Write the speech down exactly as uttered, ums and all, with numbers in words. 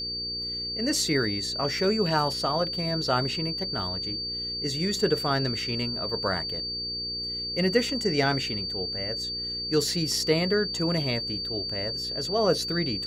In this series, I'll show you how SolidCAM's iMachining technology is used to define the machining of a bracket. In addition to the iMachining toolpaths, you'll see standard two and a half D toolpaths as well as three D